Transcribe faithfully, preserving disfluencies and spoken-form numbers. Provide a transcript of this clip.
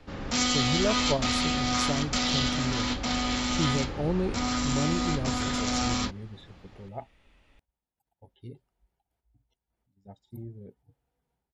When he left Boston and decided to come to Europe, he had only money enough. De ce photo-là. Ok. Les archives.